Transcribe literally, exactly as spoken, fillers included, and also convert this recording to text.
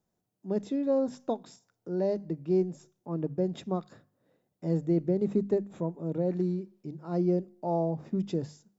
materials stocks led the gains on the benchmark as they benefited from a rally in iron ore futures